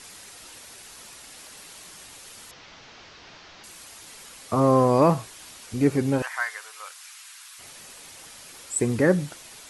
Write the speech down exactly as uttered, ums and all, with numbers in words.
اه، جه في دماغي حاجة دلوقتي. سنجاب.